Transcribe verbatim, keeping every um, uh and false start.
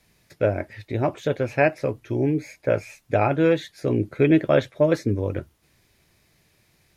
Die Hauptstadt des Herzogtums, das dadurch zum Königreich Preußen wurde.